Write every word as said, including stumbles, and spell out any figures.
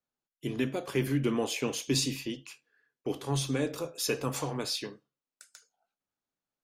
Il n'est pas prévu de mention spécifique pour transmettre cette information.